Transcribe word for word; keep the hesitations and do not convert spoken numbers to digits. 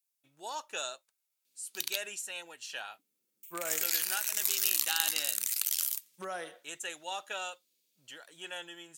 walk up spaghetti sandwich shop. Right. So there's not going to be any dine-in. Right. It's a walk up, you know what I mean,